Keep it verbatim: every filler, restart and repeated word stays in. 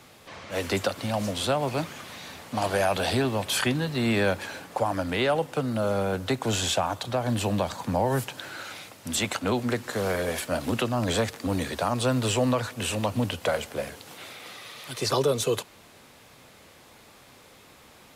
Hij deed dat niet allemaal zelf, hè. Maar wij hadden heel wat vrienden die uh, kwamen meehelpen. Uh, dikwijls zaterdag en zondagmorgen. Een zeker ogenblik uh, heeft mijn moeder dan gezegd... het moet niet gedaan zijn de zondag, de zondag moet het thuis blijven. Het is altijd een soort